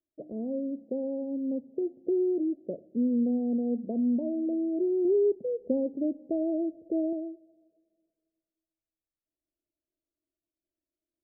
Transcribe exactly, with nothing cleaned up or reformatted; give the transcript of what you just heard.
I saw Missus Booty sitting on her bumblebee because with the sky.